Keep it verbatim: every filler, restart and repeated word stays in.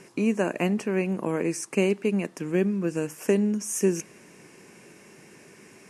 either entering or escaping at the rim with a thin sizzle.